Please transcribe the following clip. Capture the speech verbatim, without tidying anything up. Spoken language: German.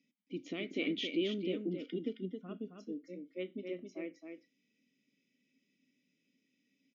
Die Zeit der Entstehung der umfriedeten Farbebezirke fällt mit der Zeit